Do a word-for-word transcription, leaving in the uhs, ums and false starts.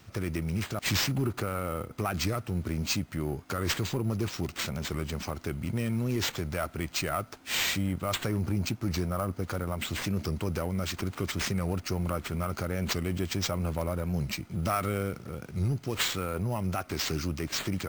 de ministru și sigur că plagiatul în principiu, care este o formă de furt, să ne înțelegem foarte bine, nu este de apreciat și asta e un principiu general pe care l-am susținut întotdeauna și cred că îl susține orice om rațional care înțelege ce înseamnă valoarea muncii. Dar nu pot să, nu am date să judec strict